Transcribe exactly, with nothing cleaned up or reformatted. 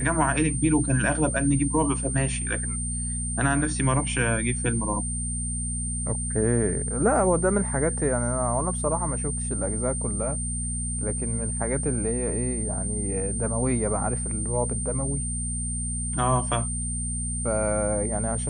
تجمع عائلي كبير وكان الاغلب قال نجيب رعب فماشي، لكن انا عن نفسي ما اروحش اجيب فيلم رعب. اوكي. لا هو ده من الحاجات، يعني انا انا بصراحة ما شفتش الاجزاء كلها، لكن من الحاجات اللي هي ايه يعني دموية بقى، عارف الرعب الدموي. اه فاهم. ف يعني عشان